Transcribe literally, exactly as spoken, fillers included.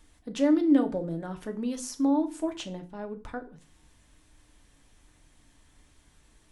A German nobleman offered me a small fortune if I would part with it.